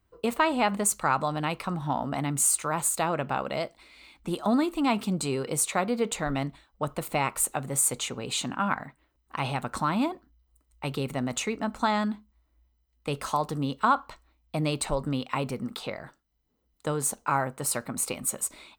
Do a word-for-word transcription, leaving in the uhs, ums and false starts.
If I have this problem and I come home and I'm stressed out about it, the only thing I can do is try to determine what the facts of the situation are. I have a client. I gave them a treatment plan. They called me up and they told me I didn't care. Those are the circumstances.